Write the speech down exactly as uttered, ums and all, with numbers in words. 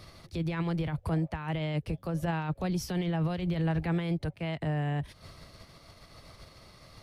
chiediamo di raccontare che cosa, quali sono i lavori di allargamento che eh,